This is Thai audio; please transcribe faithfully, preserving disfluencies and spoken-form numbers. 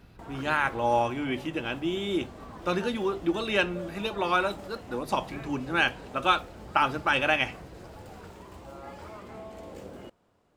ไม่ยากหรอกอยู่คิดอย่างนั้นดิตอนนี้ก็อยู่อยู่ก็เรียนให้เรียบร้อยแล้วเดี๋ยวสอบชิงทุนใช่ไหมแล้วก็ตามฉันไปก็ได้ไง